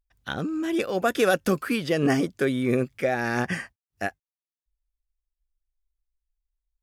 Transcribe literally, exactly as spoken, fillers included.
あんまりお化けは得意じゃないというか。